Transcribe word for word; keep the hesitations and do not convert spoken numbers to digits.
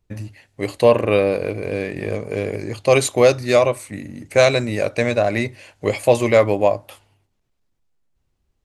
دي، ويختار آه، آه، آه، يختار سكواد يعرف ي- فعلا يعتمد عليه ويحفظوا لعب بعض.